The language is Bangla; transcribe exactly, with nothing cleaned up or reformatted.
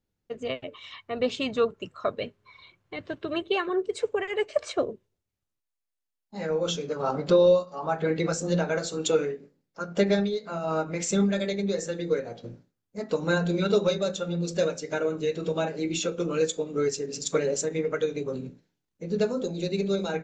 যে বেশি যৌক্তিক হবে। এ, তো তুমি কি এমন কিছু করে রেখেছো? হ্যাঁ, অবশ্যই। দেখো, আমি তো আমার টোয়েন্টি পার্সেন্ট যে টাকাটা সঞ্চয় হয়, তার থেকে আমি ম্যাক্সিমাম টাকাটা কিন্তু এসআইপি করে রাখি। হ্যাঁ, তোমরা তুমিও তো ভয় পাচ্ছ, আমি বুঝতে পারছি, কারণ যেহেতু তোমার এই বিষয়ে একটু নলেজ কম রয়েছে, বিশেষ করে এসআইপি ব্যাপারটা যদি বলি। কিন্তু দেখো, তুমি যদি কিন্তু ওই